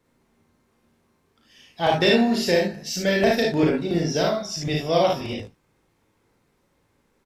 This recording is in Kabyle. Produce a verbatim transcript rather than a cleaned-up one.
Ɛeddan wussan, ssmana, tayyurt, imenza segmi teḍra tebyirt.